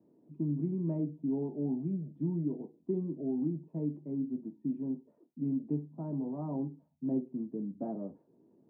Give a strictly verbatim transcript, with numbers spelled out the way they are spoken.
You can remake your or redo your thing or retake a, the decisions in this time around, making them better.